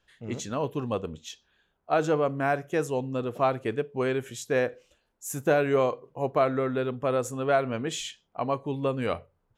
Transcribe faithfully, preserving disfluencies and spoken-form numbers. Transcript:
Hı hı. İçine oturmadım hiç. Acaba merkez onları fark edip bu herif işte stereo hoparlörlerin parasını vermemiş ama kullanıyor.